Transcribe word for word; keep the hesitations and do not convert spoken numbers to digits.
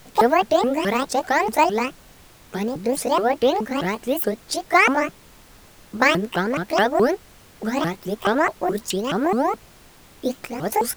वटीन घराचे काम चल्ला आणि दुसऱ्या वटीन घरातली स्वच्छ कामं बांधकामाक लागून घरातली कामां उरची ना म्हणून इतलोच